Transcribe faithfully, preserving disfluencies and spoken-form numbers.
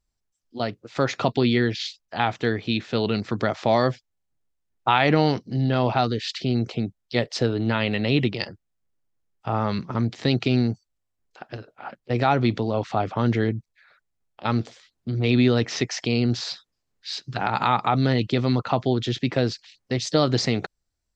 like the first couple of years after he filled in for Brett Favre, I don't know how this team can get to the nine and eight again. Um, I'm thinking they got to be below five hundred. I'm th- maybe like six games. I, I'm going to give them a couple just because they still have the same